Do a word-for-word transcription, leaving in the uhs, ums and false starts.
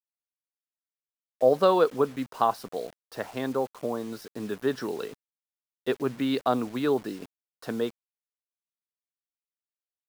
Although it would be possible to handle coins individually, it would be unwieldy to make